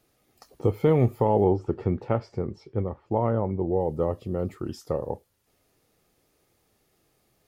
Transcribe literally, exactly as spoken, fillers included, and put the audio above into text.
The film follows the contestants in a fly-on-the-wall documentary style.